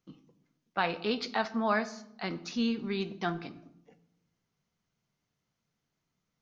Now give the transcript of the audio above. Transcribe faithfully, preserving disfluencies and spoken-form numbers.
by H F Morse and T Reed Duncan.